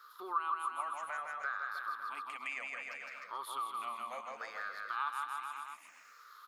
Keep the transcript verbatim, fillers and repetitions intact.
four ounce largemouth bass from Lake Camille, also known locally as bass.